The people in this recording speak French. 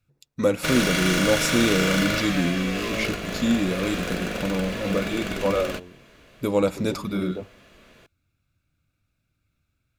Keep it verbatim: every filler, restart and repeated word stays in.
Malfoy, il avait lancé euh, un objet de je sais plus qui, et Harry, il est allé le prendre en, en balai devant la, devant la fenêtre de...